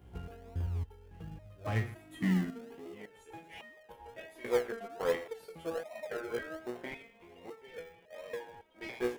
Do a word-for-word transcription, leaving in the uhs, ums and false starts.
life to use. It seems like there's a break, some sort of there would be, would be make this